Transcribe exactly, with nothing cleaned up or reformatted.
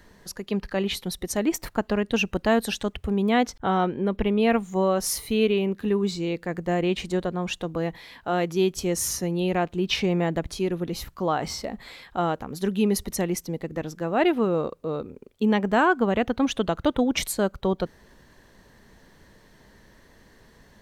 с каким-то количеством специалистов, которые тоже пытаются что-то поменять, например, в сфере инклюзии, когда речь идет о том, чтобы дети с нейроотличиями адаптировались в классе. Там, с другими специалистами, когда разговариваю, иногда говорят о том, что да, кто-то учится, кто-то